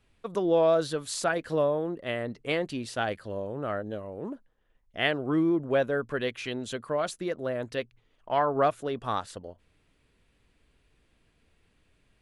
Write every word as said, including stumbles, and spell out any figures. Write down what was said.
of the laws of cyclone and anticyclone are known, and rude weather predictions across the Atlantic are roughly possible.